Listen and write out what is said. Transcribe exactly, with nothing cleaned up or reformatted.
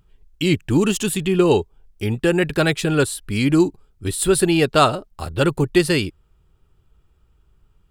ఈ టూరిస్టు సిటీలో ఇంటర్నెట్ కనెక్షన్ల స్పీడు, విశ్వసనీయత అదరకొట్టేశాయి.